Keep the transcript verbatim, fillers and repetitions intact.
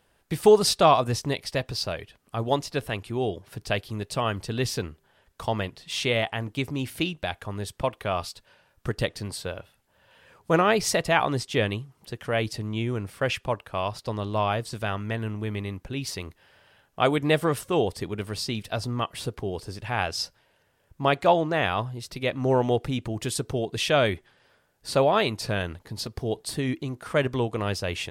Before the start of this next episode, I wanted to thank you all for taking the time to listen, comment, share, and give me feedback on this podcast, Protect and Serve. When I set out on this journey to create a new and fresh podcast on the lives of our men and women in policing, I would never have thought it would have received as much support as it has. My goal now is to get more and more people to support the show, so I in turn can support two incredible organisations